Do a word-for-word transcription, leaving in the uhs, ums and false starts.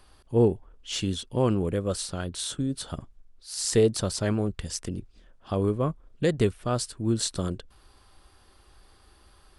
Oh, she's on whatever side suits her, said Sir Simon testily. However, let the first will stand.